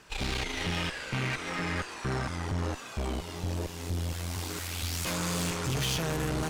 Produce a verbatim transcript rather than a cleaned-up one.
You're shining like